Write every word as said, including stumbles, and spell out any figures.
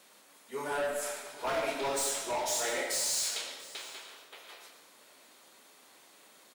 You have y equals log sin x